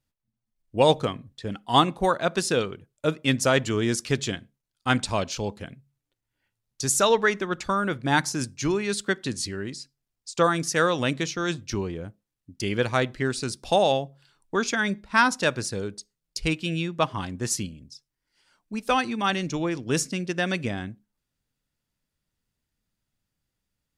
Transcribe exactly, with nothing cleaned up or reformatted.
Welcome to an encore episode of Inside Julia's Kitchen. I'm Todd Schulkin. To celebrate the return of Max's Julia scripted series, starring Sarah Lancashire as Julia, David Hyde Pierce as Paul, we're sharing past episodes taking you behind the scenes. We thought you might enjoy listening to them again.